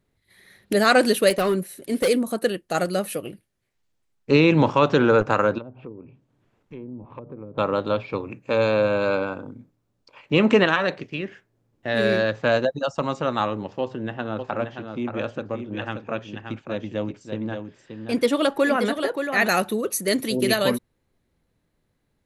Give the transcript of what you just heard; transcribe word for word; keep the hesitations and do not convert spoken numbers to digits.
نتعرض لشوية عنف. انت ايه المخاطر اللي بتتعرض لها في شغلك؟ ايه المخاطر اللي بتعرض لها في شغلي ايه المخاطر اللي بتعرض لها في شغلي آه... يمكن العدد كتير. امم. آه... فده بيأثر مثلا على المفاصل، ان احنا ما نتحركش كتير، بيأثر برضو ان احنا ما نتحركش كتير، فده بيزود السمنة. انت شغلك كله على المكتب، قاعد على طول سيدنتري كده لغاية؟ وبيكون